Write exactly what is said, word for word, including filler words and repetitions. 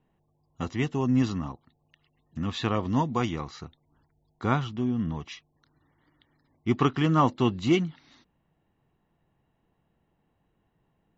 Ответа он не знал, но все равно боялся. Каждую ночь. И проклинал тот день,